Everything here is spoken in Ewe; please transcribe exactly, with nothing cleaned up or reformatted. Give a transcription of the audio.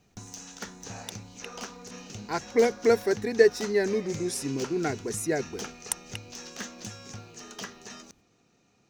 Akple kple fetridetsi nye nuɖuɖu si me ɖuna gbe sia gbe.